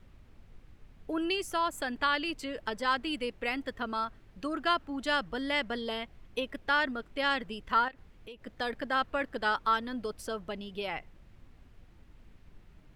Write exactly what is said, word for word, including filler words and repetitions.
उन्नी सौ संताली च अजादी दे परैंत्त थमां, दुर्गा पूजा बल्लै बल्लें इक धार्मक तेहार दी थाह्‌र इक तड़कता भड़कदा आनंदोत्सव बनी गेआ ऐ।